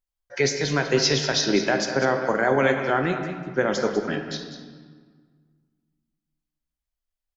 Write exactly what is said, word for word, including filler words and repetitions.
aquestes mateixes facilitats per al correu electrònic i per als documents.